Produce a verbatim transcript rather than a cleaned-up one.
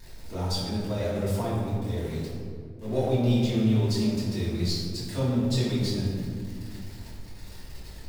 Glass, we're going to play over a five-week period. But what we need you and your team to do is to come two weeks in